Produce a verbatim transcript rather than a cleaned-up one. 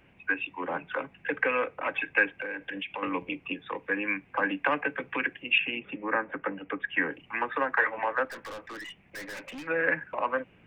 de siguranță. Cred că acesta este principalul obiectiv, să oferim calitate pe pârtii și siguranță pentru toți schiorii. În măsura în care vom avea temperaturi negative, avem